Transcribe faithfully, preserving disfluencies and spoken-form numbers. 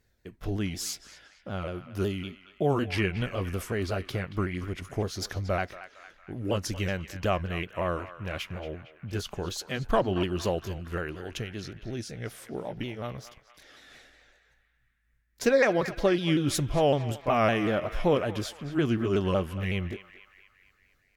police. Uh, the origin of the phrase "I can't breathe," which of course has come back once again to dominate our national discourse and probably result in very little changes in policing, if we're all being honest. Today I want to play you some poems by uh, a poet I just really, really love named